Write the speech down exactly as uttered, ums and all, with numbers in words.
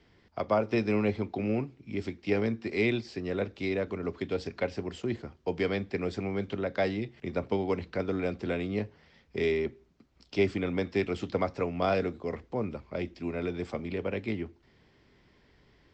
aparte de tener una región común y efectivamente él señalar que era con el objeto de acercarse por su hija. Obviamente no es el momento en la calle, ni tampoco con escándalo delante de la niña, eh, que finalmente resulta más traumada de lo que corresponda. Hay tribunales de familia para aquello.